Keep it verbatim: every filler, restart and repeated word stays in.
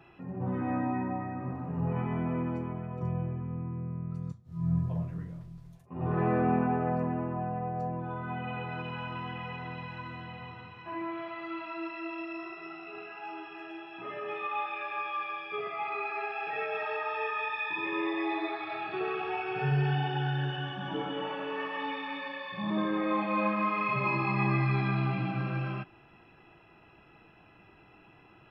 on, here we go.